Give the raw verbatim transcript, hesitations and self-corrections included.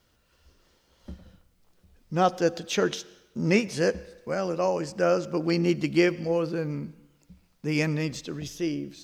Not that the church needs it. Well, it always does, but we need to give more than the end needs to receive.